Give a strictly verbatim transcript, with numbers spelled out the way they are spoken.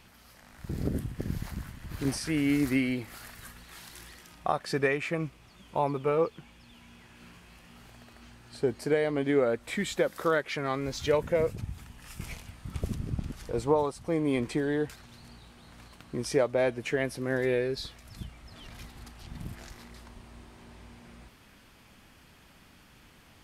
You can see the oxidation on the boat. So today I'm going to do a two-step correction on this gel coat, as well as clean the interior. You can see how bad the transom area is.